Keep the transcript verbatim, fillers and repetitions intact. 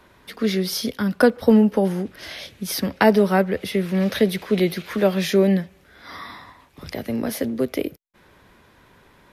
Du coup, j'ai aussi un code promo pour vous. Ils sont adorables. Je vais vous montrer du coup les deux couleurs jaunes. Regardez-moi cette beauté.